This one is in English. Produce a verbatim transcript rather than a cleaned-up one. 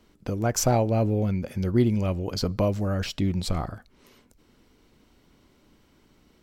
the Lexile level and, and the reading level is above where our students are.